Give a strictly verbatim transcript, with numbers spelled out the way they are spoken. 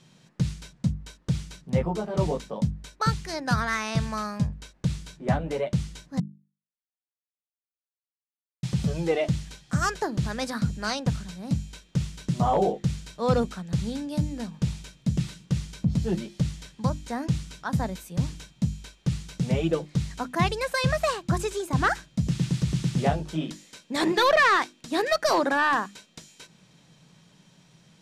猫型ロボット。僕ドラえもん。ヤンデレ。ツンデレ。あんたのためじゃないんだからね。魔王。愚かな人間だわね。羊。坊ちゃん、朝ですよ。メイド。お帰りなさいませ、ご主人様。ヤンキー。なんだおら、やんのかおら。